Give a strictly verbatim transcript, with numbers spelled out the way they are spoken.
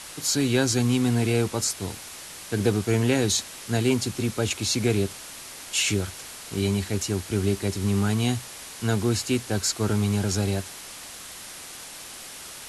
Я за ними ныряю под стол. Когда выпрямляюсь, на ленте три пачки сигарет. Черт, я не хотел привлекать внимание, но гости так скоро меня разорят.